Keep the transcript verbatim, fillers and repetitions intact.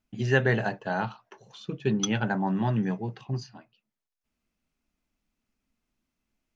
Isabelle Attard pour soutenir l'amendement numéro trente-cinq.